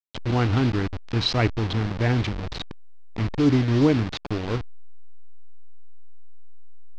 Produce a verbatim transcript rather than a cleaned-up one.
one hundred disciples and evangelists, including the women's corps,